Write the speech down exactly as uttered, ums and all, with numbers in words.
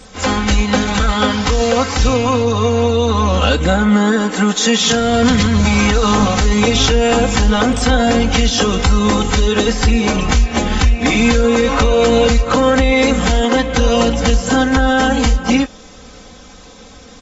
زمین من با تو قدمت رو چشم بیا بشه دلم تنگ شد تو برسی بیا یه کاری کنیم همه داد بزنن